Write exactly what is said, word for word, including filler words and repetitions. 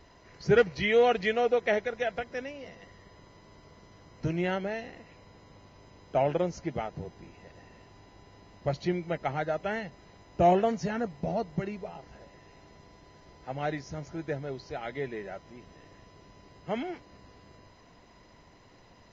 सिर्फ जियो और जिनो तो कह करके अटकते नहीं है। दुनिया में टॉलरेंस की बात होती है। पश्चिम में कहा जाता है टॉलरेंस यानी बहुत बड़ी बात है। हमारी संस्कृति हमें उससे आगे ले जाती है। हम